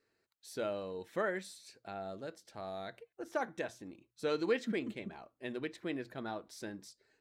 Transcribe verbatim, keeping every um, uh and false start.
So first, uh, let's talk. Let's talk Destiny. So the Witch Queen came out, and the Witch Queen has come out since